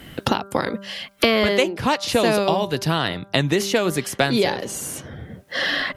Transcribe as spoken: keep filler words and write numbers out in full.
platform. And but they cut shows so, all the time, and this show is expensive. Yes.